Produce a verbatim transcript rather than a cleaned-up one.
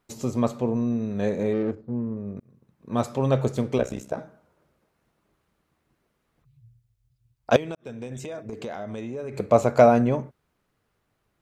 esto es más por un, eh, eh, un- más por una cuestión clasista. Hay una tendencia de que a medida de que pasa cada año,